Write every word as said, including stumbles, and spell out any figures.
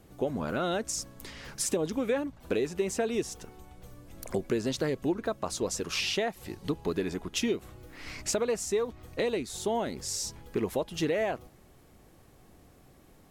como era antes, sistema de governo presidencialista. O presidente da República passou a ser o chefe do Poder Executivo. Estabeleceu eleições pelo voto direto.